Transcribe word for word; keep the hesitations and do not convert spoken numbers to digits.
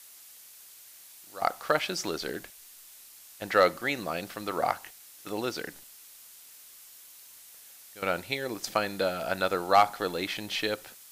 Rock crushes lizard, and draw a green line from the rock to the lizard. Go down here, let's find uh, another rock relationship